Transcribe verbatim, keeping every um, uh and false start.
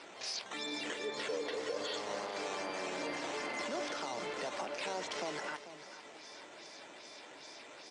Luftraum, der Podcast von A